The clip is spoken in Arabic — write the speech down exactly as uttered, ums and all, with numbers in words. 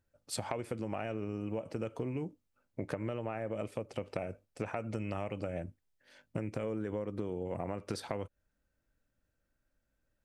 صحابي فضلوا معايا الوقت ده كله، وكملوا معايا بقى الفترة بتاعت لحد النهاردة يعني. انت قول لي برضو، عملت صحابك؟